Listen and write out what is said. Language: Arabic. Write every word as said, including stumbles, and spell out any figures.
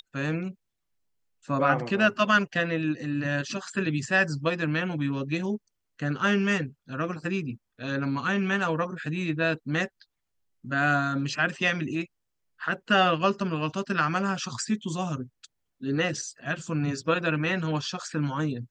فاهمني؟ فبعد فاهمك كده اه. طبعا كان ال- ال- الشخص اللي بيساعد سبايدر مان وبيواجهه كان ايرون مان الرجل الحديدي. آه لما ايرون مان او الرجل الحديدي ده مات، بقى مش عارف يعمل ايه. حتى غلطة من الغلطات اللي عملها، شخصيته ظهرت للناس، عرفوا ان سبايدر مان هو الشخص المعين.